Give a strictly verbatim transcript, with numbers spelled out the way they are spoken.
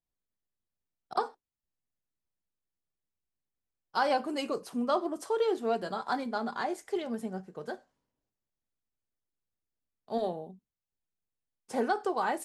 어? 아, 야, 근데 이거 정답으로 처리해줘야 되나? 아니, 나는 아이스크림을 생각했거든? 어. 젤라또가